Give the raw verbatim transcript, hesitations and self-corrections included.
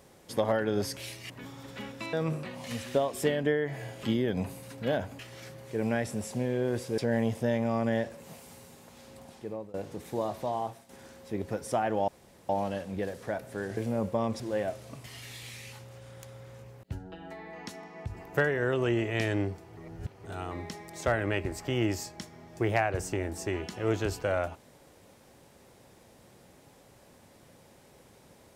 the heart of this, this belt sander, and yeah, get them nice and smooth, so or anything on it. Get all the, the fluff off, so you can put sidewall on it and get it prepped for. There's no bumps, lay up. Very early in um, starting making skis, we had a C N C. It was just a